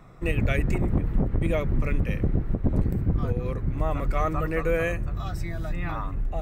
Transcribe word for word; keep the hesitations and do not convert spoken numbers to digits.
एक ढाई तीन बीघा फ्रंट है और माँ मकान बने हुए है।